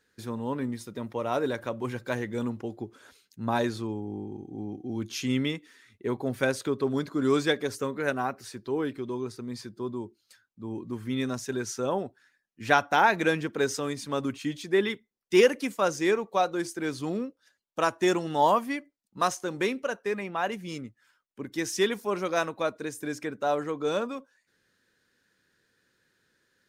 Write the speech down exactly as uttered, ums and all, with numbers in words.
lesionou no início da temporada, ele acabou já carregando um pouco mais o, o, o time. Eu confesso que eu estou muito curioso, e a questão que o Renato citou e que o Douglas também citou do, do, do Vini na seleção, já está a grande pressão em cima do Tite dele ter que fazer o quatro dois três um para ter um nove, mas também para ter Neymar e Vini. Porque se ele for jogar no quatro três três que ele estava jogando,